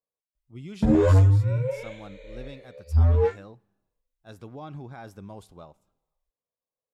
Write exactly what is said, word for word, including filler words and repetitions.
We usually associate someone living at the top of the hill as the one who has the most wealth.